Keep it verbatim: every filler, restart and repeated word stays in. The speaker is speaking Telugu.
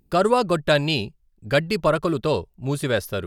కర్వా గొట్టాన్ని గడ్డి పరకలుతో మూసివేస్తారు.